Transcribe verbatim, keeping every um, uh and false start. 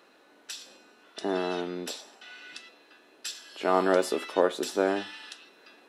and genres, of course, is there.